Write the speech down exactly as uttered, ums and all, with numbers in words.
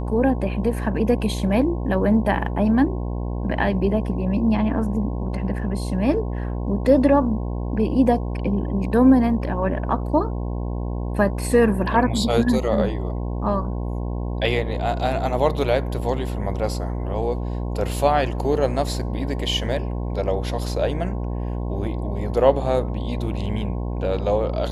كورة تحدفها بإيدك الشمال لو أنت أيمن، بقى بإيدك اليمين يعني قصدي، وتحدفها بالشمال وتضرب بإيدك الدوميننت أو الأقوى فتسيرف الحركة دي اسمها المسيطرة، سيرف. ايوه. اه اي يعني أ- انا انا برضو لعبت فولي في المدرسة، اللي هو ترفعي الكورة لنفسك بايدك الشمال ده لو شخص ايمن، و- ويضربها بايده اليمين ده لو